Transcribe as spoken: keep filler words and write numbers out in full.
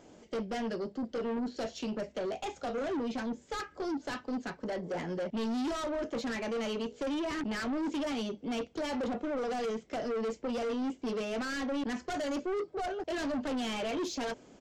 queste brand con tutto il lusso a cinque stelle, e scopro che lui c'ha un sacco un sacco un sacco di aziende. Negli yogurt c'è una catena di pizzeria, nella musica, nei nightclub c'è pure un locale di spogliatelisti per le madri, una squadra di football e una compagnia aerea. Lui c'ha la